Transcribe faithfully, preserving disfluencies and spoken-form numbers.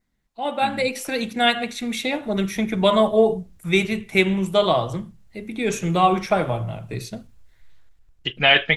Ama ben de ekstra ikna etmek için bir şey yapmadım. Çünkü bana o veri Temmuz'da lazım. E biliyorsun daha üç ay var neredeyse. İkna etmek